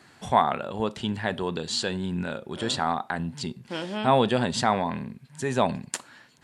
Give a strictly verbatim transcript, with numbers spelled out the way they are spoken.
话了，或听太多的声音了，我就想要安静。嗯、然后我就很向往这种